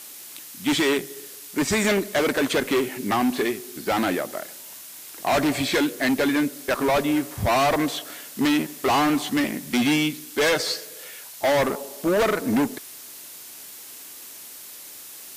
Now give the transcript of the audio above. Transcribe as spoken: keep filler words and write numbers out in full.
जिसे precision agriculture के नाम से जाना जाता है। आर्टिफिशियल इंटेलिजेंस टेक्नोलॉजी फार्म्स में, प्लांट्स में डिजीज, पेस्ट और पुअर न्यूट्रिशन